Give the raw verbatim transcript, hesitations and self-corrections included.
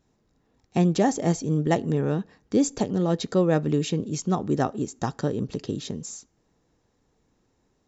and just as in Black Mirror this technological revolution is not without its darker implications